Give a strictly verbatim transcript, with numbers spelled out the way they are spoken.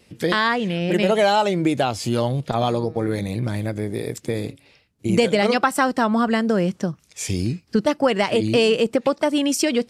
Ay, nene. Primero que nada, la invitación. Estaba loco por venir, imagínate. Este, y Desde el año pasado estábamos hablando de esto. Sí. ¿Tú te acuerdas? Sí. Este podcast inició, yo